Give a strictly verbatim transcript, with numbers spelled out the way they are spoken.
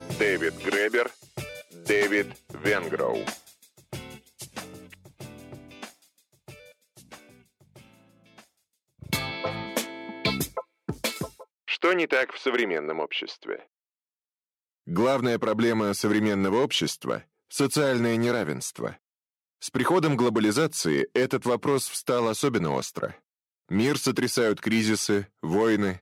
Дэвид Гребер, Дэвид Венгроу. Что не так в современном обществе? Главная проблема современного общества – социальное неравенство. С приходом глобализации этот вопрос встал особенно остро. Мир сотрясают кризисы, войны,